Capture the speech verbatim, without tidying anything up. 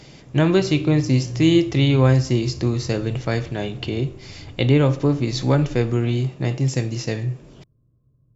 Number sequence is T three one six two seven five nine K and date of birth is first February nineteen seventy seven.